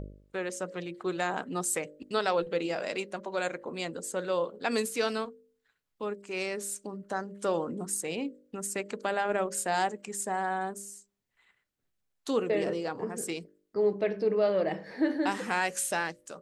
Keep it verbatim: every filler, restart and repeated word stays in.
pero esa película, no sé, no la volvería a ver y tampoco la recomiendo, solo la menciono porque es un tanto, no sé, no sé qué palabra usar, quizás turbia, Pero, digamos ajá, así. como perturbadora. Ajá, exacto.